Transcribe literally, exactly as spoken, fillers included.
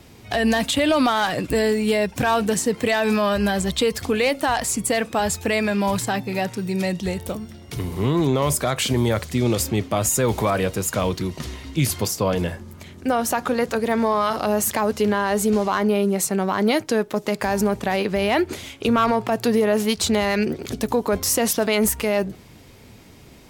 Načeloma je prav, da se prijavimo na začetku leta, sicer pa sprejmemo vsakega tudi med letom. Mm-hmm. No, s kakšnimi aktivnostmi pa se ukvarjate skauti iz Postojne? No, vsako leto gremo uh, skauti na zimovanje in jesenovanje, to je poteka znotraj veje. Imamo pa tudi različne, tako kot vse slovenske